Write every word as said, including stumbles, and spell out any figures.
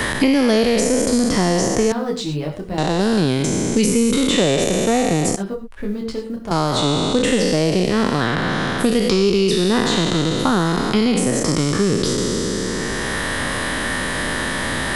In the later systematized theology of the Babylonians, we seem to trace the fragments of a primitive mythology which was vague in outline, for the deities were not sharply defined and existed in groups.